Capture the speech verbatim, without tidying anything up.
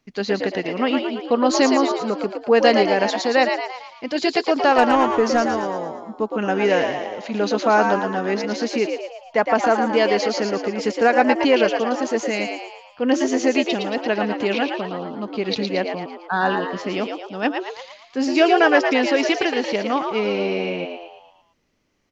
situación que te digo, ¿no? Y, y conocemos lo que pueda llegar a suceder. Entonces yo te contaba, ¿no? Pensando un poco en la vida, filosofando alguna vez, no sé si te ha pasado un día de esos en lo que dices, trágame tierras, ¿conoces ese, conoces ese dicho, ¿no? Trágame tierras cuando no quieres lidiar con algo, qué sé yo, ¿no? Entonces yo alguna vez pienso, y siempre decía, ¿no? Eh,